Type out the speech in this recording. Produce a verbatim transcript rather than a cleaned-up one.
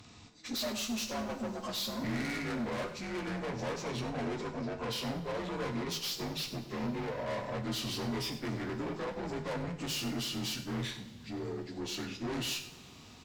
Quem sabe sustar uma convocação e lembrar que ele ainda vai fazer uma outra convocação para jogadores que estão disputando a, a decisão da Superliga. Eu quero aproveitar muito esse, esse, esse gancho de, de vocês dois